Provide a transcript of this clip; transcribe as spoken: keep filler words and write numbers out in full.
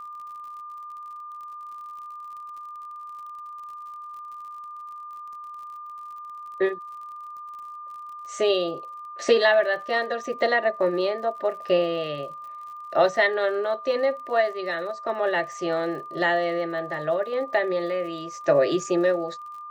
Mm, sí, sí, la verdad que Andor sí te la recomiendo porque, o sea, no, no tiene pues, digamos, como la acción, la de The Mandalorian también la he visto y sí me gusta.